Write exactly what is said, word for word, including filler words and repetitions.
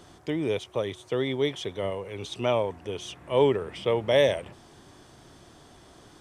through this place three weeks ago and smelled this odor so bad.